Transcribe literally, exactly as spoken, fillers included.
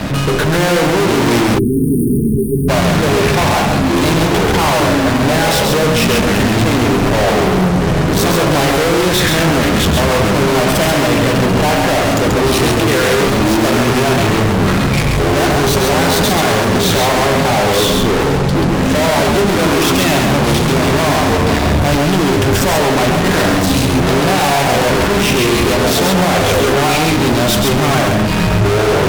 The Khmer Rouge really hot, equal power, and mass bloodshed continued all. Some of my earliest memories are of when my family had to pack up the ocean carrier and start running. That was the last time we saw our house. While I didn't understand what was going on, I knew to follow my parents, and now I appreciate them so much for not leaving us behind.